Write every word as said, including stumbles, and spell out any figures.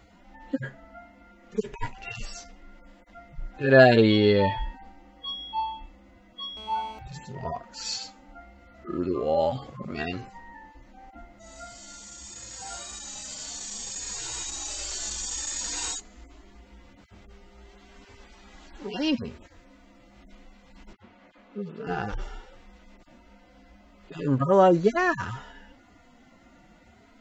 Get out of here. Just locks. Through the wall, man. Leaving. Who's that? The umbrella, yeah.